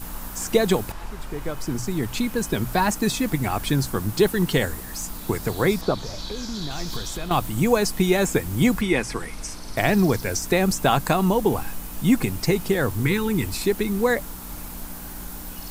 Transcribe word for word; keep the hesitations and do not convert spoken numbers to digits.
Schedule package pickups and see your cheapest and fastest shipping options from different carriers, with the rates up to eighty-nine percent off U S P S and U P S rates. And with the Stamps dot com mobile app, you can take care of mailing and shipping where